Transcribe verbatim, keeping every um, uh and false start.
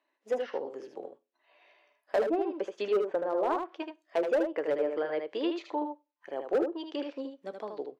Зашел в избу. Хозяин постелился на лавке, хозяйка залезла на печку, работник ихний на полу.